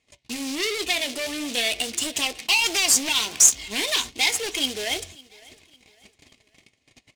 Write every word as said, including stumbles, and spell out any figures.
You really gotta go in there and take out all those logs. Huh? That's looking good.